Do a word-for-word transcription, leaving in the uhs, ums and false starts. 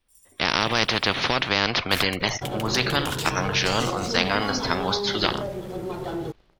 Er arbeitete fortwährend mit den besten Musikern, Arrangeuren und Sängern des Tangos zusammen.